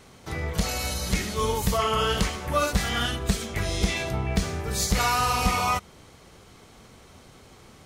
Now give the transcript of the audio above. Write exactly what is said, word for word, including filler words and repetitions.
We will find what's meant to be the star.